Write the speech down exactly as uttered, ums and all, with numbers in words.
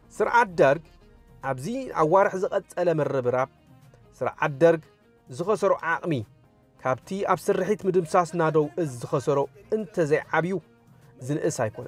سرعة درج عبزي أوارح زقت ألا مربراب سرعة درج زخسرو عقمي كابتي أبصر رحيت مدمساس نادو إز زخسرو أنت زي عبيو زنقس هيكون